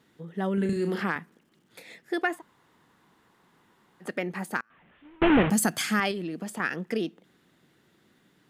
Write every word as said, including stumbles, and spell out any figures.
เราลืมค่ะ คือภาษาจะเป็นภาษาไม่เหมือนภาษาไทยหรือภาษาอังกฤษ